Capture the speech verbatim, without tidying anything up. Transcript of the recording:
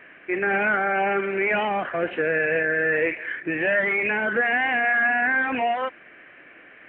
نم یا حسین زینب